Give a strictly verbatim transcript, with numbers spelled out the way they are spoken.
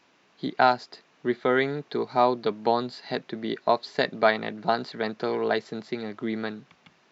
he asked, referring to how the bonds had to be offset by an advance rental licensing agreement.